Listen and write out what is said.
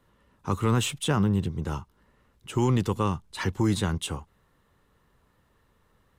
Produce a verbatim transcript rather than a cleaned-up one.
아, 그러나 쉽지 않은 일입니다. 좋은 리더가 잘 보이지 않죠.